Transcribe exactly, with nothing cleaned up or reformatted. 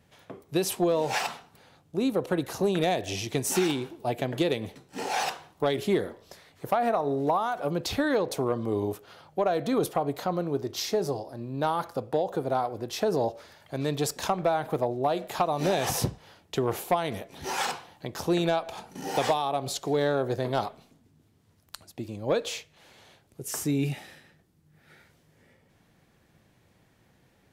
this will leave a pretty clean edge, as you can see, like I'm getting right here. If I had a lot of material to remove, what I'd do is probably come in with a chisel and knock the bulk of it out with a chisel, and then just come back with a light cut on this to refine it and clean up the bottom, square everything up. Speaking of which, let's see.